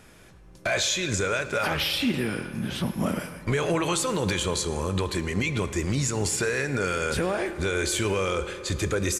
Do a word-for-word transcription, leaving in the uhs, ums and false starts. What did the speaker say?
Achille Zavata. Achille, ne sont moi-même. Mais on le ressent dans tes chansons, hein, dans tes mimiques, dans tes mises en scène. Euh, C'est vrai. euh, Sur, euh, c'était pas des